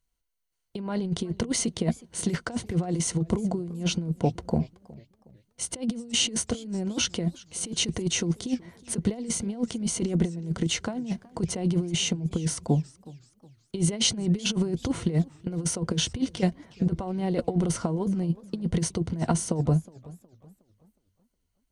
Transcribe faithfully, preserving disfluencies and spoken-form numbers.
И маленькие трусики слегка впивались в упругую нежную попку. Стягивающие стройные ножки, сетчатые чулки цеплялись мелкими серебряными крючками к утягивающему пояску. Изящные бежевые туфли на высокой шпильке дополняли образ холодной и неприступной особы.